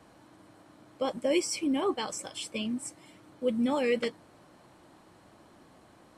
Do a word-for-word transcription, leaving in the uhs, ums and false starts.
But those who know about such things would know that